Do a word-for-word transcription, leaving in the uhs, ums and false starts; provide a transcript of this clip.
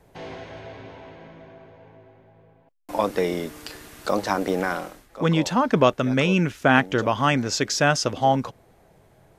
When you talk about the main factor behind the success of Hong Kong,